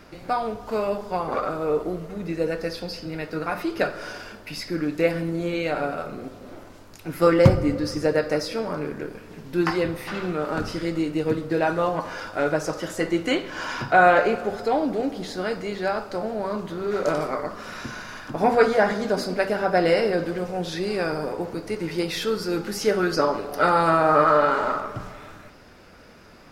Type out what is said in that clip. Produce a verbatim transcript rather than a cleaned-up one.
Pas encore euh, au bout des adaptations cinématographiques, puisque le dernier euh, volet des, de ces adaptations, hein, le, le deuxième film hein, tiré des, des Reliques de la Mort euh, va sortir cet été, euh, et pourtant donc il serait déjà temps hein, de euh, renvoyer Harry dans son placard à balai, de le ranger euh, aux côtés des vieilles choses poussiéreuses. Hein. Euh,